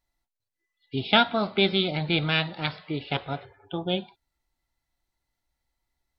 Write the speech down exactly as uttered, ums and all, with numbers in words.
The shop was busy and the man asked the shepherd to wait.